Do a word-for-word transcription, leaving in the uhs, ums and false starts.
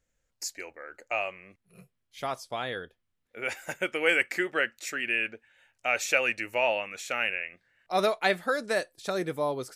Spielberg. Um, Shots fired. The way that Kubrick treated uh, Shelley Duvall on The Shining. Although I've heard that Shelley Duvall was